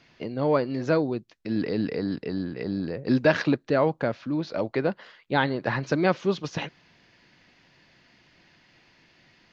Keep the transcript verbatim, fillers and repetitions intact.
ان هو نزود ال ال ال ال ال الدخل بتاعه كفلوس او كده. يعني هنسميها فلوس بس احنا